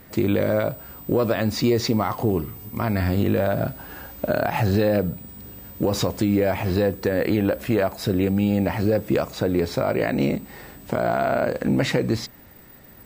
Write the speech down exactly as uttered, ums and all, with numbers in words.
إلى وضع سياسي معقول، معناها إلى أحزاب وسطية، أحزاب في أقصى اليمين، أحزاب في أقصى اليسار، يعني فالمشهد